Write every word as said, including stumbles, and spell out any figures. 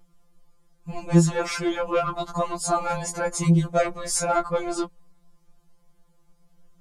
Мы завершили выработку национальной стратегии борьбы с раковыми заболеваниями.